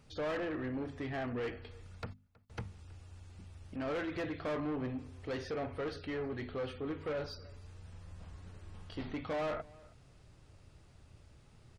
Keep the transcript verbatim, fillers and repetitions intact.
started, remove the handbrake. In order to get the car moving, place it on first gear with the clutch fully pressed. Keep the car